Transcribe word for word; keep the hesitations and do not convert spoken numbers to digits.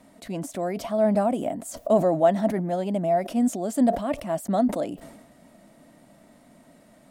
between storyteller and audience. Over one hundred million Americans listen to podcasts monthly.